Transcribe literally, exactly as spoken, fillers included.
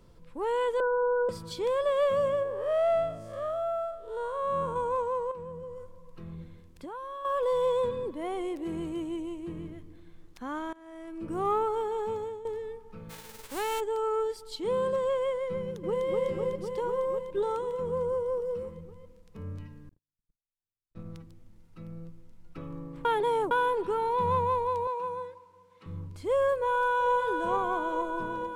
Where those chilly oh, darling baby, I'm going where those chilly winds don't blow. Honey, I'm going to my Lord.